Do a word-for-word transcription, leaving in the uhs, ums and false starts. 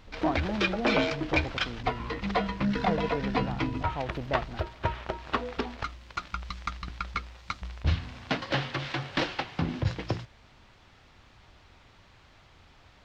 ก่อนหน้านี้ก็เหมือนทำตัวปกติดีใครจะไปรู้ล่ะว่าเขาคิดแบบนั้น